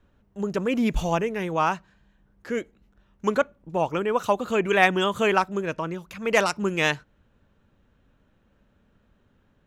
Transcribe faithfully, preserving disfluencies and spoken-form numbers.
มึงจะไม่ดีพอได้ไงวะคือมึงก็บอกแล้วเนี่ยว่าเขาก็เคยดูแลมึงเขาเคยรักมึงแต่ตอนนี้เขาแค่ไม่ได้รักมึงไง